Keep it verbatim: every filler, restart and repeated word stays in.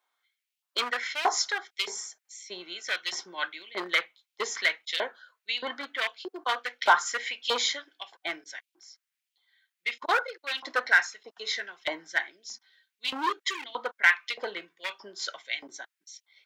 In the first of this series or this module, in le this lecture, we will be talking about the classification of enzymes. Before we go into the classification of enzymes, we need to know the practical importance of enzymes.